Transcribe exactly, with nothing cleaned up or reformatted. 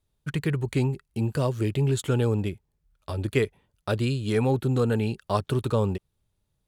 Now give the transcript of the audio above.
Ticket booking ఇంకా waiting లిస్ట్లోనే ఉంది, అందుకే అది ఏమవుతుందోనని ఆతృతగా ఉంది.